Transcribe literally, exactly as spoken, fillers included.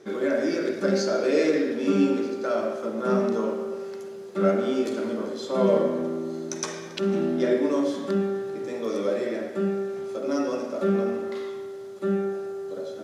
Ahí está Isabel, Miguel, está Fernando Ramírez, también profesor, y algunos que tengo de Varela. Fernando, ¿dónde está Fernando?